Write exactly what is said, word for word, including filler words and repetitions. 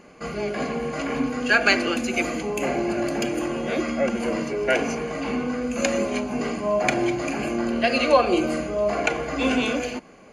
Should I bite or take it? Hmm? I was going to fries. Like, do you want meat? Mm-hmm.